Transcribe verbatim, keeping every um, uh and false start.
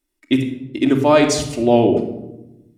It invites flow.